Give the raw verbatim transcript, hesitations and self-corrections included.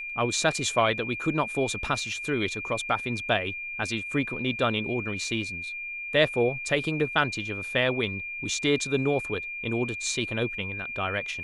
I was satisfied that we could not force a passage through it across Baffin's Bay, as is frequently done in ordinary seasons. Therefore, taking advantage of a fair wind, we steered to the northward in order to seek an opening in that direction.